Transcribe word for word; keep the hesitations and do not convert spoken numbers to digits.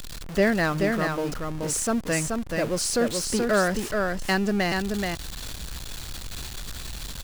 There now, there now, he grumbled, is something, something that will search, that will search the, earth, the earth and the man. And the man.